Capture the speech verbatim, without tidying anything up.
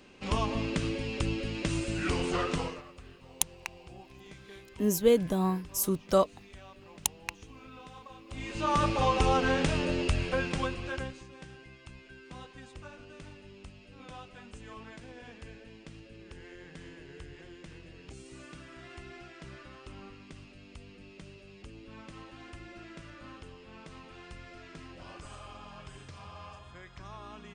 Nzwedan Suto.